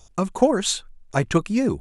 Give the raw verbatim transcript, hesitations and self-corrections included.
Of course, I took you.